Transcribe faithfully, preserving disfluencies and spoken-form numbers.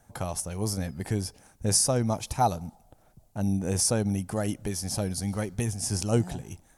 podcast though, wasn't it? Because there's so much talent and there's so many great business owners and great businesses locally.